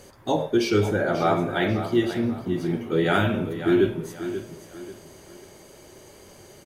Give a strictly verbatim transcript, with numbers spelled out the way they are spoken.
Auch Bischöfe erwarben Eigenkirchen, die sie mit loyalen und gebildeten